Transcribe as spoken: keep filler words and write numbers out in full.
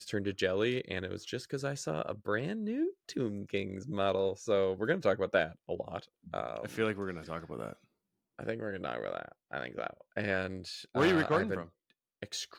turned to jelly, and it was just because I saw a brand new Tomb Kings model. So we're going to talk about that a lot. Um, I feel like we're going to talk about that. I think we're going to talk about that. I think so. And where are you recording uh, from? Exc-